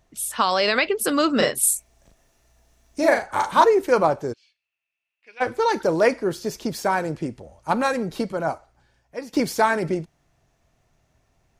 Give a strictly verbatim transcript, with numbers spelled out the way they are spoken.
It's Holly. They're making some movements. Yeah. How do you feel about this? Because I feel like the Lakers just keep signing people. I'm not even keeping up. They just keep signing people.